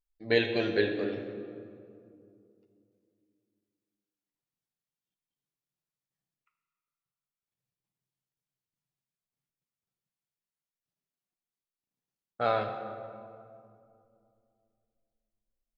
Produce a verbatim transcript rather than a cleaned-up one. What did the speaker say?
बिल्कुल, बिल्कुल। हाँ।